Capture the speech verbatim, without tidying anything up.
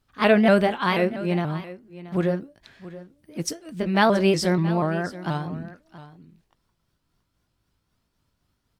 I don't know that I, you know, would have, it's, the melodies are more, um,